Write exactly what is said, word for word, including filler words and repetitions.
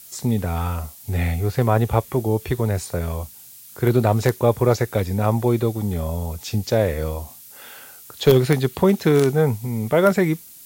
습니다. 네, 요새 많이 바쁘고 피곤했어요. 그래도 남색과 보라색까지는 안 보이더군요. 진짜예요. 그쵸, 여기서 이제 포인트는 음, 빨간색이